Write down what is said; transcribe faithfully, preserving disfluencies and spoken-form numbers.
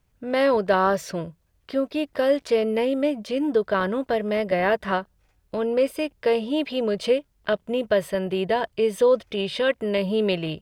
मैं उदास हूँ क्योंकि कल चेन्नई में जिन दुकानों पर मैं गया था, उनमें से कहीं भी मुझे अपनी पसंदीदा इज़ोद टी शर्ट नहीं मिली।